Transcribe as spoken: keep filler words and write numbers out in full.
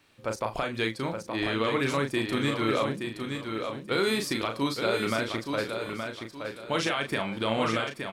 passe par Prime directement par et Prime vraiment les gens étaient étonnés de ah étaient étonnés de ah oui c'est gratos là le match express le match express moi j'ai arrêté au bout d'un moment le match